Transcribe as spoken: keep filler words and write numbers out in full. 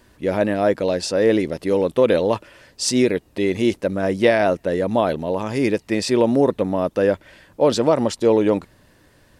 ja hänen aikalaissa elivät, jolloin todella siirryttiin hiihtämään jäältä ja maailmallahan hiihdettiin silloin murtomaata ja on se varmasti ollut jonkin